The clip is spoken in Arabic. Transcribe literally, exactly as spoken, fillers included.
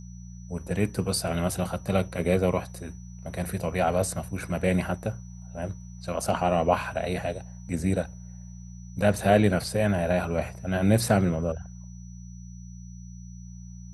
وابتديت تبص على مثلا خدت لك اجازه ورحت مكان فيه طبيعه بس ما فيهوش مباني حتى، تمام، سواء صحراء بحر اي حاجه جزيره، ده بيتهيألي نفسيا هيريح الواحد. انا نفسي اعمل الموضوع ده.